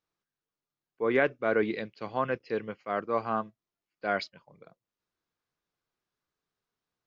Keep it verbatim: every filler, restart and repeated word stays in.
باید برای امتحان ترم فردا هم درس میخوندم